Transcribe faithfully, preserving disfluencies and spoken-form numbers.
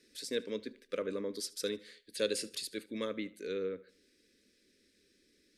přesně nepamatuji ty pravidla, mám to sepsaný, že třeba deset příspěvků má být uh,